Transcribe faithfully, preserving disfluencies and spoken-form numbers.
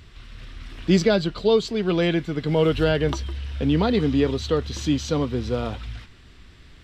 These guys are closely related to the Komodo dragons, and you might even be able to start to see some of his uh,